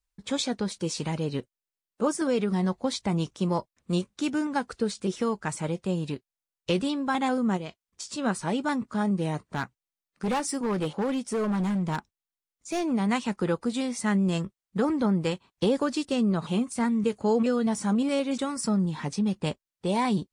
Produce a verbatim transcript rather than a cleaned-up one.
著者として知られる。ボズウェルが残した日記も日記文学として評価されている。エディンバラ生まれ、父は裁判官であった。グラスゴーで法律を学んだ。せんななひゃくろくじゅうさんねん、ロンドンで英語辞典の編纂で巧妙なサミュエル・ジョンソンに初めて出会い、